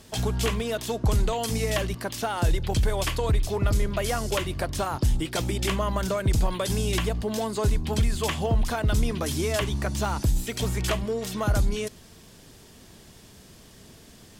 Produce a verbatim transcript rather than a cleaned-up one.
Kutumia tu kondom ye yeah, alikataa. Alipopewa story kuna mimba yangu alikataa. Ikabidi mama ndo anipambanie. Japo mwanzo alipoulizwa home kana mimba ye yeah, alikataa. Siku zika move mara mie